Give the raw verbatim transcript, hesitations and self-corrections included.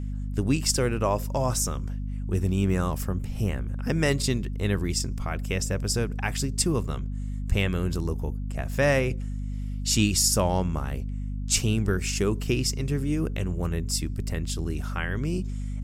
The week started off awesome with an email from Pam. I mentioned in a recent podcast episode, actually two of them. Pam owns a local cafe. She saw my Chamber Showcase interview and wanted to potentially hire me.